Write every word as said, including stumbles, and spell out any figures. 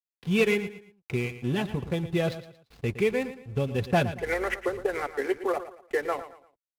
quieren que las urgencias se queden donde están. Que no nos cuenten la película, que no.